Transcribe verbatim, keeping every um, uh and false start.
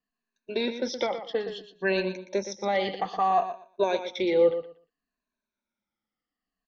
Luther's doctor's ring displayed a heart-like shield.